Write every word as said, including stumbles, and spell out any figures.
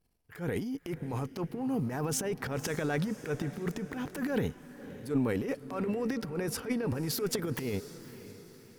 भर्खरै एक महत्त्वपूर्ण व्यावसायिक खर्चका लागि प्रतिपूर्ति प्राप्त गरेँ जुन मैले अनुमोदित हुने छैन भनी सोचेको थिएँ।